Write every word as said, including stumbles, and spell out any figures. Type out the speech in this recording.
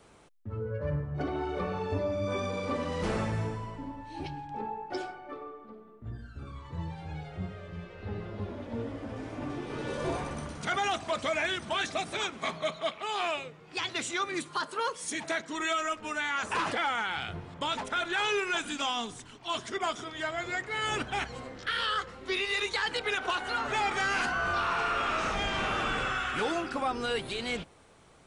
Temel atma töreyi başlasın. Yerleşiyor muyuz patron? Site kuruyorum buraya, site. Materyal rezidans. Akın akın gelecekler. Aa, birileri geldi bile patron. Nerede? Yoğun kıvamlı yeni